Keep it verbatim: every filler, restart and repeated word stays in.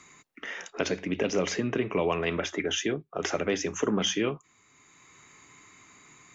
Les activitats del centre inclouen la investigació, els serveis d'informació,